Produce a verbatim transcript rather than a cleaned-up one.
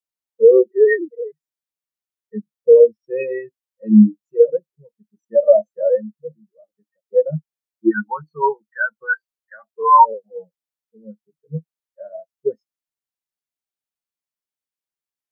todo que entre. Entonces, el cierre como que se cierra hacia adentro en lugar de hacia afuera, y el bolso queda todo, queda todo como, como decirlo, uh, pues,